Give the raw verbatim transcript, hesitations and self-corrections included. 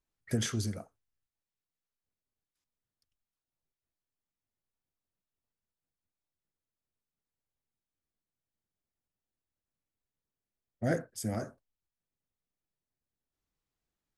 Telle chose est là. Ouais, c'est vrai.